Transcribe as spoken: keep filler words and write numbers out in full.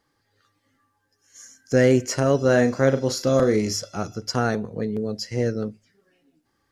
They tell their incredible stories at the time when you want to hear them.